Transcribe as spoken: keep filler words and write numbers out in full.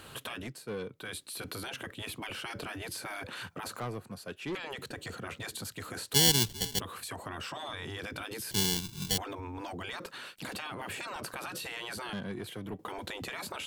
традиция. То есть, это, знаешь, как есть большая традиция рассказов на сочельник, таких рождественских историй, в которых все хорошо, и этой традиции довольно много лет. Хотя, вообще, надо сказать, я не знаю, если вдруг кому-то интересно,